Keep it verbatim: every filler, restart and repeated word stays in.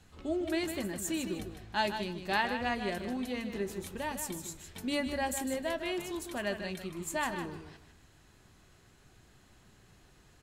Un mes de nacido, a quien carga y arrulla entre sus brazos, mientras le da besos para tranquilizarlo.